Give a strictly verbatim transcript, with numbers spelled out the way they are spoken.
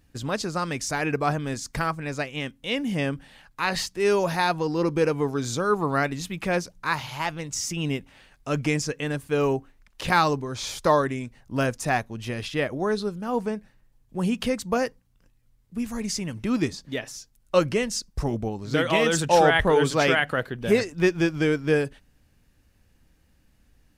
As much as I'm excited about him, as confident as I am in him, I still have a little bit of a reserve around it just because I haven't seen it against an N F L caliber starting left tackle just yet. Whereas with Melvin, when he kicks butt, we've already seen him do this. Yes. Against Pro Bowlers, there, against oh, there's a track, all pros. There's a like, track record there. His, the, the, the, the,